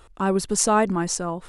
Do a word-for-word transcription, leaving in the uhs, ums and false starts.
I was beside myself.